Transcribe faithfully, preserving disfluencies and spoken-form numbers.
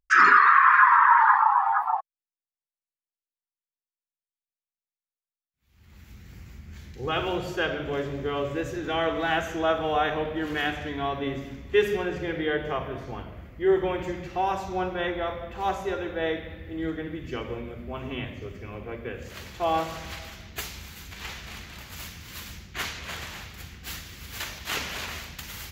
Level seven, boys and girls. This is our last level. I hope you're mastering all these. This one is going to be our toughest one. You are going to toss one bag up, toss the other bag, and you're going to be juggling with one hand. So it's going to look like this. Toss.